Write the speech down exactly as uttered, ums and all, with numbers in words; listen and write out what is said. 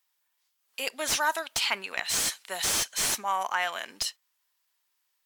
It was rather tenuous, this small island.